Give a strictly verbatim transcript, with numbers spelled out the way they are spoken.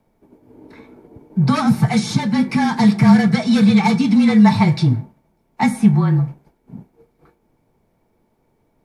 ضعف الشبكة الكهربائية للعديد من المحاكم. السي بوانو.